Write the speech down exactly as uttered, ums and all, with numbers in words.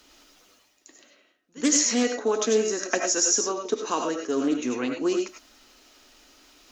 This headquarters is accessible to public only during week